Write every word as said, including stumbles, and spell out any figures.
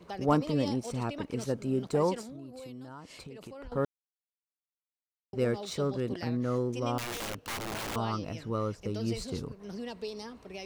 One thing that needs to happen is that the adults need to not take it personally. Their children are no longer wrong as well as they used to.